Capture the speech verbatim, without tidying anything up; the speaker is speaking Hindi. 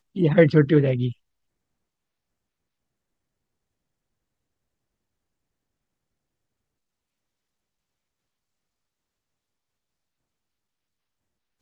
ये हाइट छोटी हो जाएगी।